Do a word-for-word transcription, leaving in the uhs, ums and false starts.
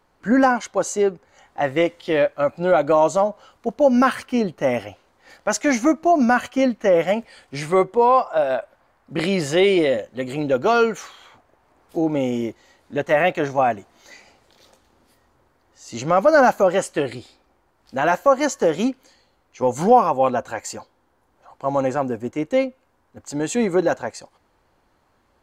plus large possible avec euh, un pneu à gazon pour ne pas marquer le terrain. Parce que je ne veux pas marquer le terrain, je ne veux pas euh, briser euh, le green de golf ou mes, le terrain que je vais aller. Si je m'en vais dans la foresterie, dans la foresterie, je vais vouloir avoir de la traction. Je prends mon exemple de V T T, le petit monsieur, il veut de la traction.